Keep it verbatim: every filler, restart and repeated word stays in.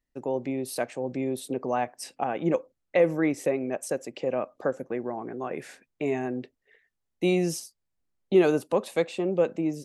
physical abuse, sexual abuse, neglect, uh, you know, everything that sets a kid up perfectly wrong in life. And these, you know, this book's fiction, but these